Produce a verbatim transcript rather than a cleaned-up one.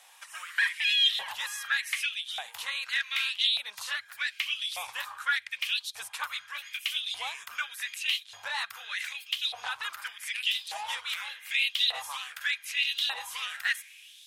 Get smacked silly. Kane M I A and check wet bullies. That cracked the Dutch cause Curry broke the Philly. What? Nose at ten. Bad boy. Hope no. Now them dudes again. Yeah, we hold Van Dennis. Big Ten letters. S